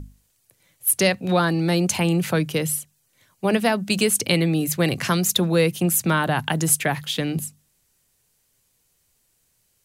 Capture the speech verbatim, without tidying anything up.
Step one, maintain focus. One of our biggest enemies when it comes to working smarter are distractions.